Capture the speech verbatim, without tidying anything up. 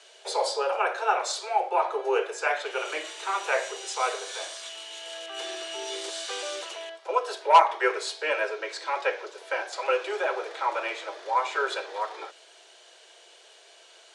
saw sled, I'm going to cut out a small block of wood that's actually going to make contact with the side of the fence. I want this block to be able to spin as it makes contact with the fence. I'm going to do that with a combination of washers and lock nuts.